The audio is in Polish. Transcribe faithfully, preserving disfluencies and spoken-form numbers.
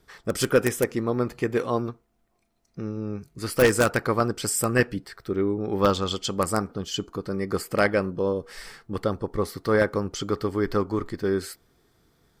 Na przykład jest taki moment, kiedy on mm, zostaje zaatakowany przez sanepid, który uważa, że trzeba zamknąć szybko ten jego stragan, bo, bo tam po prostu to, jak on przygotowuje te ogórki, to jest